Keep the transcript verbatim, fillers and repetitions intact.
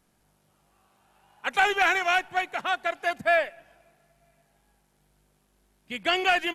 अटल बिहारी वाजपेयी कहा करते थे कि गंगा जी